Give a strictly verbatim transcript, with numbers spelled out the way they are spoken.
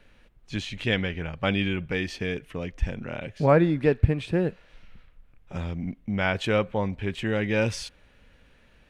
Just you can't make it up. I needed a base hit for like ten racks. Why do you get pinched hit? Um, matchup on pitcher, I guess.